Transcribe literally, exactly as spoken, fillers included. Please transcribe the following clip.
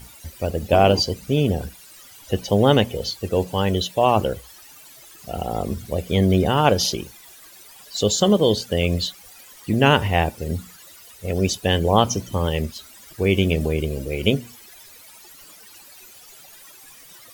by the goddess Athena to Telemachus to go find his father, um, like in the Odyssey. So some of those things do not happen, and we spend lots of time waiting and waiting and waiting.